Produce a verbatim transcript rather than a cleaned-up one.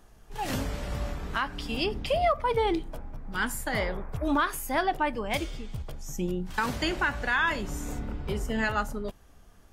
Aqui? Quem é o pai dele? Marcelo. O Marcelo é pai do Eric? Sim. Há um tempo atrás, ele se relacionou